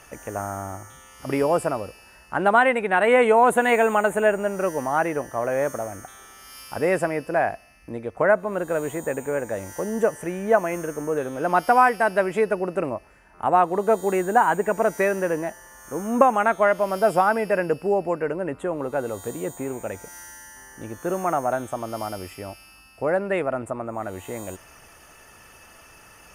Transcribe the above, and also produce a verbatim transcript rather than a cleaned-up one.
வைக்கலாம் அப்படி யோசனை வரும். அந்த மாதிரி இன்றைக்கி நிறைய யோசனைகள் மனசில் இருந்துன்னு இருக்கும், மாறிடும், கவலையே பட வேண்டாம். அதே சமயத்தில் இன்றைக்கி குழப்பம் இருக்கிற விஷயத்தை எடுக்கவே எடுக்காதீங்க. கொஞ்சம் ஃப்ரீயாக மைண்ட் இருக்கும்போது எடுங்க. இல்லை மற்றவாழ்கிட்ட அந்த விஷயத்தை கொடுத்துருங்க, அவள் கொடுக்கக்கூடியதில் அதுக்கப்புறம் தேர்ந்தெடுங்க. ரொம்ப மனக்குழப்பம் வந்தால் சுவாமிகிட்ட ரெண்டு பூவை போட்டுடுங்க, நிச்சயம் உங்களுக்கு அதில் பெரிய தீர்வு கிடைக்கும். இன்றைக்கி திருமண வரன் சம்பந்தமான விஷயம், குழந்தை வரன் சம்பந்தமான விஷயங்கள்